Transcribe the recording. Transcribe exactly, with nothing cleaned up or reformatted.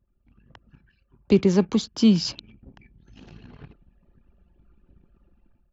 перезапустись